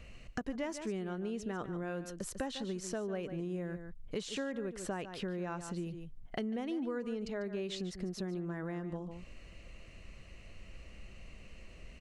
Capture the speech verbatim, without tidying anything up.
A pedestrian on these mountain roads, especially so late in the year, is sure to excite curiosity, and many were the interrogations concerning my ramble.